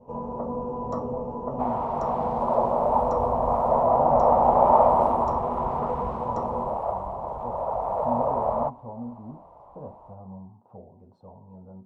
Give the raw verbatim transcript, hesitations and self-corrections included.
Berättar han om fågelsången, den